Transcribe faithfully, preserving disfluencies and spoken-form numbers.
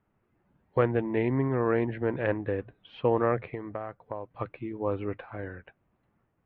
When the naming arrangement ended, Sonar came back while Pucky was retired.